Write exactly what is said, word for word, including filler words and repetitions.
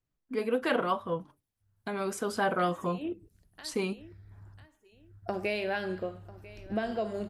Yo creo que rojo. A mí me gusta usar rojo. ¿Así? Sí. Ok, banco. Banco